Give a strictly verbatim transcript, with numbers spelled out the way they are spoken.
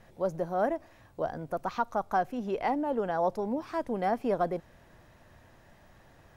وازدهار، وأن تتحقق فيه آمالنا وطموحاتنا في غد.